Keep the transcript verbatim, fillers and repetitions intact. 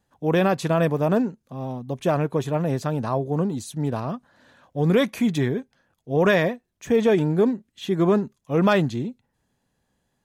올해나 지난해보다는 어, 높지 않을 것이라는 예상이 나오고는 있습니다. 오늘의 퀴즈, 올해 최저임금 시급은 얼마인지